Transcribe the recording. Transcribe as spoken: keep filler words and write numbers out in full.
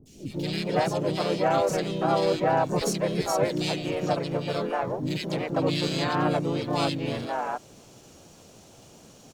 Y la hemos desarrollado, realizado ya por décima vez aquí en la región de los lagos. En esta oportunidad la tuvimos aquí en la